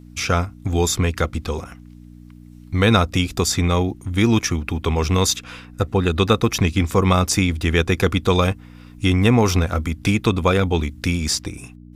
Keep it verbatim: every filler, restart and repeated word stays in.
v ôsmej kapitole. Mená týchto synov vylúčujú túto možnosť a podľa dodatočných informácií v deviatej kapitole je nemožné, aby títo dvaja boli tí istí.